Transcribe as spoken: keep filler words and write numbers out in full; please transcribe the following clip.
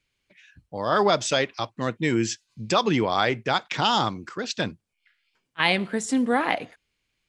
or our website, up north news w i dot com. Kristen. I am Kristen Bry.